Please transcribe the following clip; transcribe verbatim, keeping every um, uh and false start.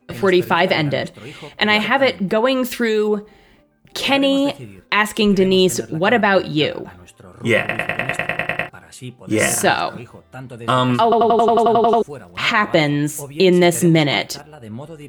forty-five ended. And I have it going through Kenny asking Denise, what about you? Yeah. Yeah. So, um, happens in this minute.